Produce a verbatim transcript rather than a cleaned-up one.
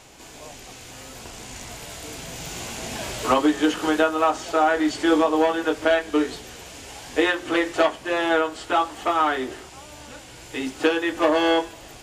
Robbie's just coming down the last side. He's still got the one in the pen, but it's Ian Flintoff there on stand five. He's turning for home.